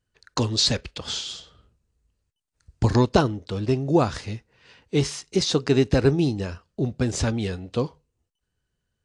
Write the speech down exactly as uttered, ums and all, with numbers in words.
conceptos. Por lo tanto, el lenguaje es eso que determina un pensamiento